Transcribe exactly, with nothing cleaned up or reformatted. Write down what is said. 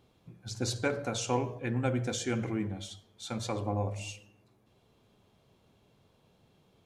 Es desperta sol en una habitació en ruïnes, sense els valors.